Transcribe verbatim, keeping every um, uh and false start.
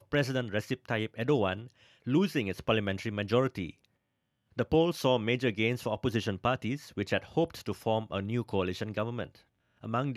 President Recep Tayyip Erdogan losing its parliamentary majority. The poll saw major gains for opposition parties, which had hoped to form a new coalition government. Among